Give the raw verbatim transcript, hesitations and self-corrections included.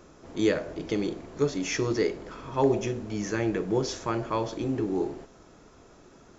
ya, it can be, because it shows that how would you design the most fun house in the world.